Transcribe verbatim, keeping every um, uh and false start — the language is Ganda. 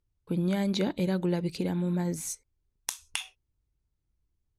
ku nnyanja era gulabikira mu mazzi.